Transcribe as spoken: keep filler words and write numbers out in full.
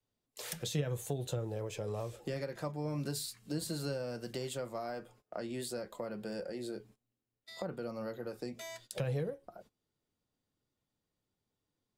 I see you have a full tone there, which I love. Yeah, I got a couple of them. This this is the the Deja Vibe. I use that quite a bit. I use it quite a bit on the record, I think. Can I hear it? I